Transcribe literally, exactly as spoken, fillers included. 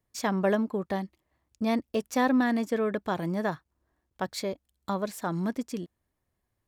ശമ്പളം കൂട്ടാൻ ഞാൻ എച്ച്.ആർ. മാനേജരോട് പറഞ്ഞതാ, പക്ഷെ അവർ സമ്മതിച്ചില്ല.